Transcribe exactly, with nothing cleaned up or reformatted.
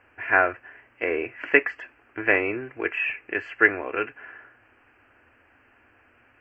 have a fixed vane, which is spring-loaded,